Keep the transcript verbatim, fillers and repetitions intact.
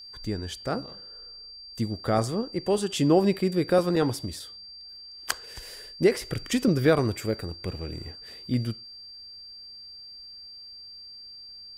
по тия неща, да. Ти го казва и после чиновника идва и казва няма смисъл. Нека си предпочитам да вярвам на човека на първа линия. И до